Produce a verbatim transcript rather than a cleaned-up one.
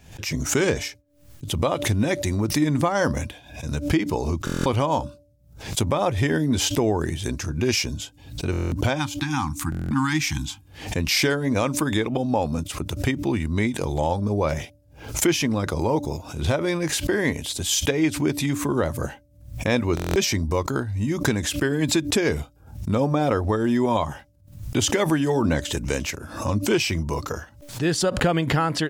Catching fish. It's about connecting with the environment and the people who call it home. It's about hearing the stories and traditions that have been passed down for generations and sharing unforgettable moments with the people you meet along the way. Fishing like a local is having an experience that stays with you forever. And with Fishing Booker, you can experience it too, no matter where you are. Discover your next adventure on Fishing Booker. This upcoming concert